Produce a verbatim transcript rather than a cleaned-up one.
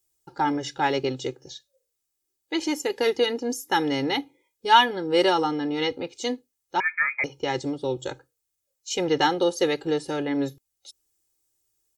karmaşık hale gelecektir. beş S ve kalite yönetim sistemlerine yarının veri alanlarını yönetmek için daha ihtiyacımız olacak. Şimdiden dosya ve klasörlerimizi